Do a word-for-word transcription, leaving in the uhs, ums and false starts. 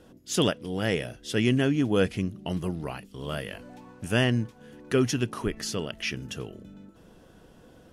Select Layer so you know you're working on the right layer. Then go to the Quick Selection tool.